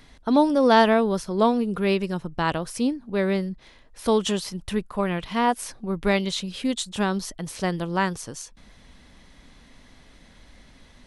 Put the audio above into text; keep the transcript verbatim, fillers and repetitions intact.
Among the latter was a long engraving of a battle scene, wherein soldiers in three-cornered hats were brandishing huge drums and slender lances.